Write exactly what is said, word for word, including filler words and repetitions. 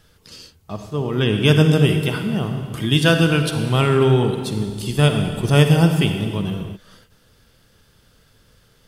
앞서 원래 얘기하던 대로 얘기하면 블리자드를 정말로 지금 기사, 고사에서 할 수 있는 거는